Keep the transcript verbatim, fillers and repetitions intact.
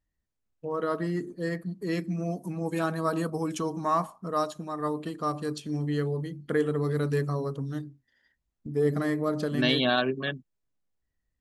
और अभी एक एक मूवी आने वाली है, भूल चूक माफ, राजकुमार राव की, काफी अच्छी मूवी है वो भी। ट्रेलर वगैरह देखा होगा तुमने, देखना एक बार, चलेंगे। नहीं यार, अभी मैं